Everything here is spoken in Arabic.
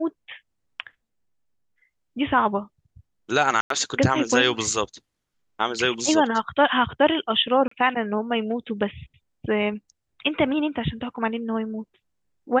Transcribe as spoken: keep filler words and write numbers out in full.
موت. دي صعبة. لا انا عارف كنت بجد هعمل زيه هيكون. بالظبط. هعمل زيه ايوه انا بالظبط. هختار هختار الاشرار فعلا ان هم يموتوا، بس آه، انت مين انت عشان تحكم عليه ان هو يموت؟